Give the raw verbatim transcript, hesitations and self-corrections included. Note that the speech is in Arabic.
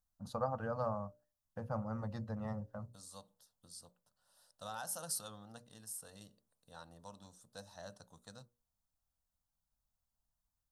بصراحة الرياضة شايفها مهمة جدا يعني، فاهم. بالظبط بالظبط. طب انا عايز اسالك سؤال، بما انك ايه لسه ايه يعني برضو في بدايه حياتك وكده،